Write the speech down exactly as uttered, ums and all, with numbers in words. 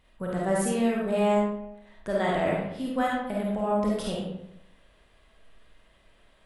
When the vizier read the letter, he went and informed the king.